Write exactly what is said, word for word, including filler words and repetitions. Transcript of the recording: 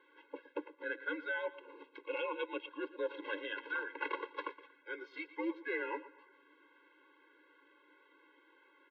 And it comes out, but I don't have much grip left in my hand. There we go. And the seat folds down.